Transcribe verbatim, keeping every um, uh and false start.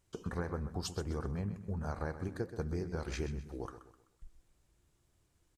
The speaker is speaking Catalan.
reben posteriorment una rèplica també d'argent pur.